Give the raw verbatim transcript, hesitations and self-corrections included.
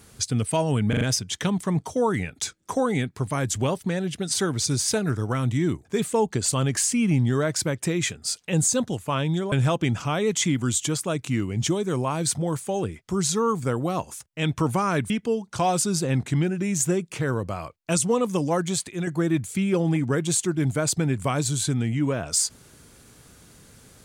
And the following message come from Corient. Corient provides wealth management services centered around you. They focus on exceeding your expectations and simplifying your life and helping high achievers just like you enjoy their lives more fully, preserve their wealth, and provide people, causes, and communities they care about. As one of the largest integrated fee-only registered investment advisors in the U S,